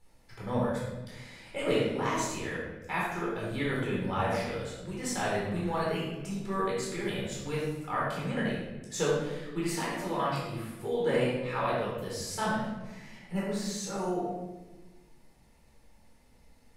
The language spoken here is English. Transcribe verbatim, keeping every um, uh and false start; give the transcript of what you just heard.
entrepreneurs. Anyway, last year, after a year of doing live shows, we decided we wanted a deeper experience with our community. So we decided to launch a full day How I Built This Summit. And it was so